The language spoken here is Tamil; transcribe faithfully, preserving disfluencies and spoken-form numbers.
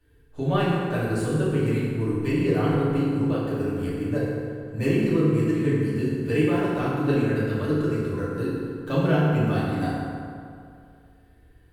ஹுமாயூன் தனது சொந்த பெயரில் ஒரு பெரிய இராணுவத்தை உருவாக்க விரும்பிய பின்னர், நெருங்கி வரும் எதிரிகள் மீது விரைவான தாக்குதலை நடத்த மறுத்ததைத் தொடர்ந்து கம்ரான் பின்வாங்கினார்.